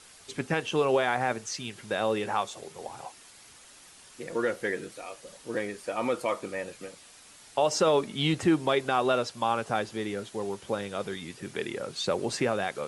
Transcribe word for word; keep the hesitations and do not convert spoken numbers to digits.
potential in a way I haven't seen from the Elliott household in a while. Yeah, we're going to figure this out, though. We're going to get. I'm going to talk to management. Also, YouTube might not let us monetize videos where we're playing other YouTube videos, so we'll see how that goes.